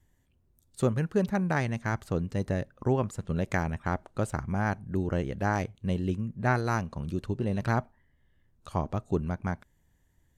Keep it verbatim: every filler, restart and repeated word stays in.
ส่วนเพื่อนๆท่านใดนะครับสนใจจะร่วมสนับสนุนรายการนะครับก็สามารถดูรายละเอียดได้ในลิงก์ด้านล่างของ YouTube ได้เลยนะครับขอบพระคุณมากๆ